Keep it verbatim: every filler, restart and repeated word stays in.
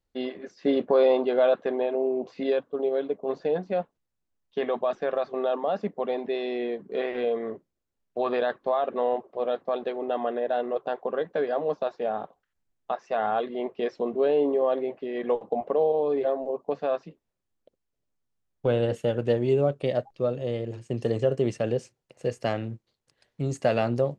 y sí pueden llegar a tener un cierto nivel de conciencia que los va a hacer razonar más y por ende eh, poder actuar, ¿no? Poder actuar de una manera no tan correcta, digamos, hacia, hacia alguien que es un dueño, alguien que lo compró, digamos, cosas así. Puede ser debido a que actual, eh, las inteligencias artificiales se están instalando